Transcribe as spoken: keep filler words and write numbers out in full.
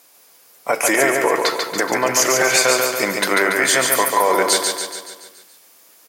At the airport, the woman threw herself into revision for college.